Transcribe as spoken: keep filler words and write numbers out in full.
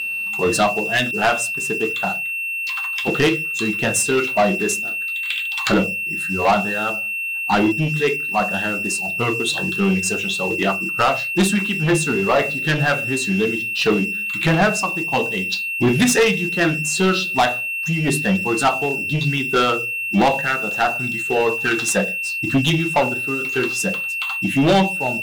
for example, and you have specific tag. Okay, so you can search by this tag. Hello, if you run the app, I didn't click, like I have this on purpose, I'm doing exception so the app will crash. This will keep history, right? You can have history. Let me show you. You can have something called age. With this age, you can search like previous thing. For example, give me the logcat that happened before thirty seconds. It will give you from the first thirty seconds. If you want from